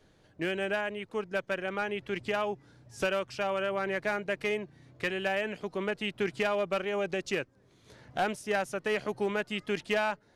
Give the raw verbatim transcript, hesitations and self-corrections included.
نوێنەرانی کورد لە پەرلەمانی تورکیا و سەرۆک شاوەڕێوانیەکان دەکەین کە لەلایەن حکوومەتی تورکیاوە بەڕێوە دەچێت. ئەم سیاسەتەی حکوومەتی تورکیا